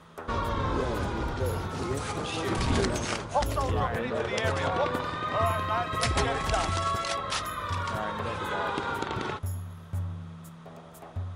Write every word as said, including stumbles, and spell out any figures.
Hostile dropping into the area. Alright, lads, let's get it done. Alright, let's go.